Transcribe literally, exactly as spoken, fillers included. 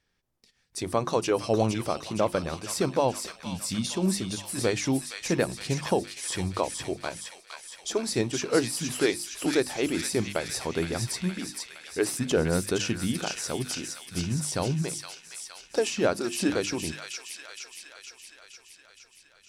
警方靠着逃亡理法听到反娘的线报以及凶嫌的自白书，在两天后宣告破案。凶嫌就是二十四岁住在台北县板桥的杨清碧，而死者呢，则是理发小姐林小美。但是啊，这个自白书里